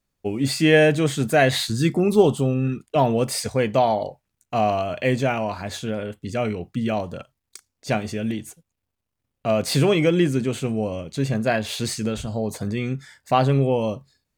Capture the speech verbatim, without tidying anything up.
有一些就是在实际工作中让我体会到，呃，Agile 还是比较有必要的这样一些例子。呃，其中一个例子就是我之前在实习的时候曾经发生过